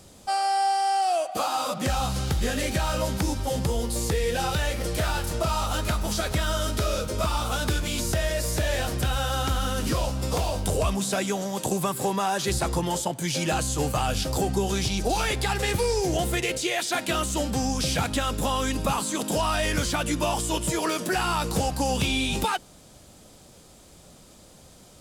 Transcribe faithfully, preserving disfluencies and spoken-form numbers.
Par bien, bien égal, on coupe, on compte, c'est la règle. Quatre par, un quart pour chacun. Deux par, un demi, c'est certain. Yo, oh. Trois moussaillons, on trouve un fromage et ça commence en pugilat sauvage. Croco rugit, ouais, calmez-vous, on fait des tiers, chacun son bout. Chacun prend une part sur trois et le chat du bord saute sur le plat. Croco rit, pas